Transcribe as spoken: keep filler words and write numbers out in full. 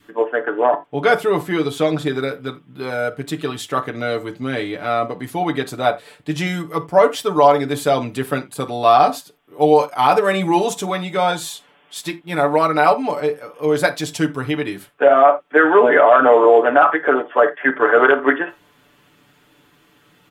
people think as well. We'll go through a few of the songs here that, that uh, particularly struck a nerve with me. Uh, but before we get to that, did you approach the writing of this album different to the last? Or are there any rules to when you guys stick, you know, write an album? Or, or is that just too prohibitive? Uh, there really are no rules, and not because it's like too prohibitive. We just